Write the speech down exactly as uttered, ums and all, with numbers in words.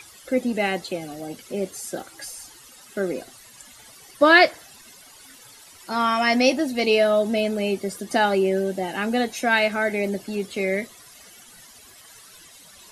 pretty bad channel. Like, it sucks. For real. But, um, I made this video mainly just to tell you that I'm gonna try harder in the future